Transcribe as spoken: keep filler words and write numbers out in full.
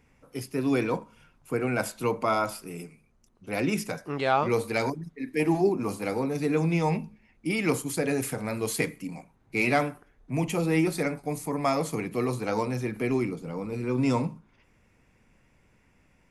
este duelo fueron las tropas eh, realistas, Ya. los dragones del Perú, los dragones de la Unión y los húsares de Fernando séptimo, que eran, muchos de ellos eran conformados, sobre todo los dragones del Perú y los dragones de la Unión,